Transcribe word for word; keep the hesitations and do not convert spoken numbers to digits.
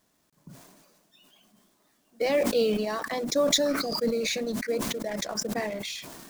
Their area and total population equate to that of the parish.